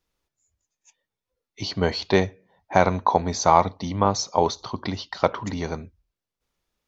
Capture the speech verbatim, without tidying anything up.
Ich möchte Herrn Kommissar Dimas ausdrücklich gratulieren.